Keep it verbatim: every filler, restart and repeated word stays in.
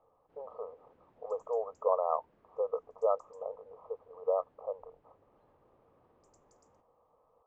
In truth, almost all had gone out, so that the judge remained in the city without attendance.